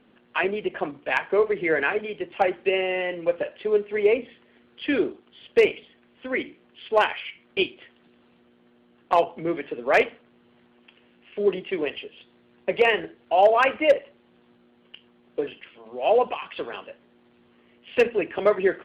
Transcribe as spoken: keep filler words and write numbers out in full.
I need to come back over here and I need to type in, what's that, two and three eighths? two space three slash eight. I'll move it to the right, forty-two inches. Again, all I did was draw a box around it. Simply come over here,